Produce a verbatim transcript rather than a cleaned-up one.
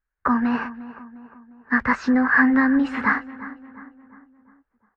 ごめん、私の判断ミスだ。